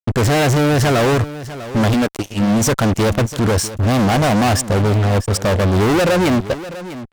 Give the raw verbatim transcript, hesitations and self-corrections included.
empezar a hacer esa labor, imagínate, en esa cantidad de facturas, no, mano, más, tal vez no he apostado cuando yo vi la herramienta,